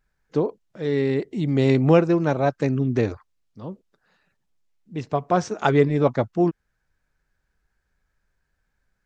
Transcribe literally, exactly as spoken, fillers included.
eh, y me muerde una rata en un dedo, ¿no? Mis papás habían ido a Acapulco